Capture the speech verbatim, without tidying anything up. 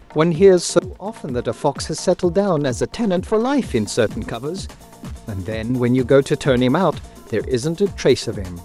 One hears so often that a fox has settled down as a tenant for life in certain covers, and then when you go to turn him out, there isn't a trace of him.